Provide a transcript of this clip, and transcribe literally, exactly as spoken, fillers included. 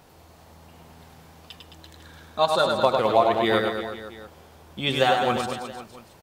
I also have a bucket of water here. Use that one